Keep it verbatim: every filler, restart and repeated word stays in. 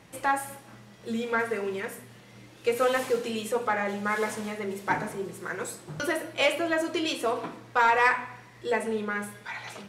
Estas limas de uñas, que son las que utilizo para limar las uñas de mis patas y de mis manos. Entonces estas las utilizo para las limas, para las limas,